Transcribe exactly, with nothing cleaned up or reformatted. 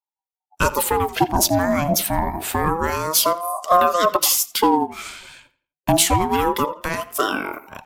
at the front of people's minds for, for a race, and, you know, just to ensure that we don't get back there.